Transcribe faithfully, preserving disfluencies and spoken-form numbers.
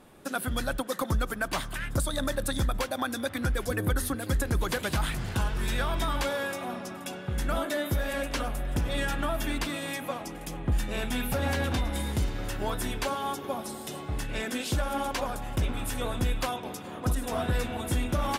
And I feel my letter will come on up in the bar. That's why I made it to you, my brother, man, and making all the way. Very soon, everything will go better. I'll be on my way. No, they fake love. Me, I no forgive up. And me famous. What he purpose? And me sharp. And me to your make up. What he want, what he go.